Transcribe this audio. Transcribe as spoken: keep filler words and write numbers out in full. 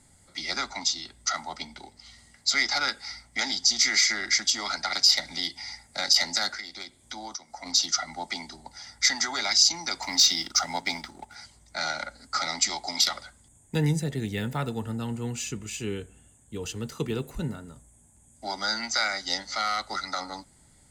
别的空气传播病毒，所以它的原理机制是是具有很大的潜力，呃，潜在可以对多种空气传播病毒，甚至未来新的空气传播病毒，呃，可能具有功效的。那您在这个研发的过程当中，是不是有什么特别的困难呢？我们在研发过程当中，